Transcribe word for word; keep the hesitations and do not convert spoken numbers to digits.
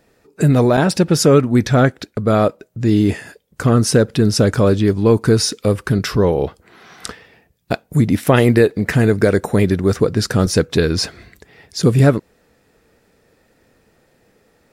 In the last episode, we talked about the concept in psychology of locus of control. Uh, we defined it and kind of got acquainted with what this concept is. So if you haven't